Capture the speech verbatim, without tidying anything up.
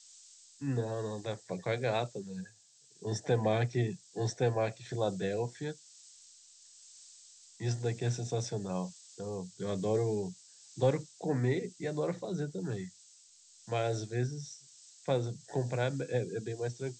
Não, não, dá pra com a gata, né? Uns temaki, uns temaki Filadélfia. Isso daqui é sensacional. Eu, eu adoro, adoro comer e adoro fazer também. Mas às vezes fazer, comprar é, é bem mais tranquilo.